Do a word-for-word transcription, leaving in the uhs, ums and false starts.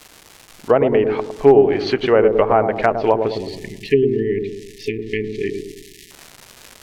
Runnymede Pool is situated behind the council offices in Kiln Road, South Benfleet.